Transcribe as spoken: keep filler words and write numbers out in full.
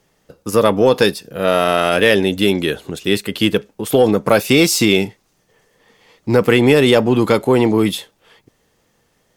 заработать э, реальные деньги. В смысле, есть какие-то, условно, профессии. Например, я буду какой-нибудь